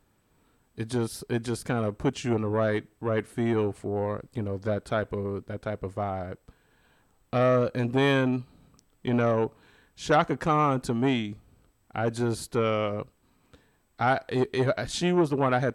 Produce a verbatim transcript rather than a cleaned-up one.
it just it just kind of puts you in the right right feel for, you know, that type of that type of vibe. Uh, and then, you know, Chaka Khan, to me, I just uh, I it, it, she was the one I had